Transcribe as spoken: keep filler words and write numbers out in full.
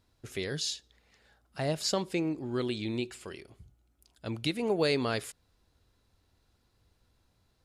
fears, I have something really unique for you. I'm giving away my